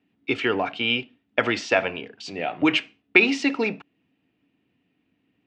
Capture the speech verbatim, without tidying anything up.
if you're lucky, every seven years. Yeah. Which basically